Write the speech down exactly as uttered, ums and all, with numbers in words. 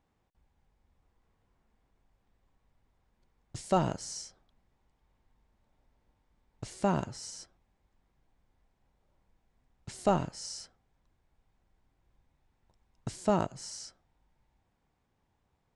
face, face, face, face.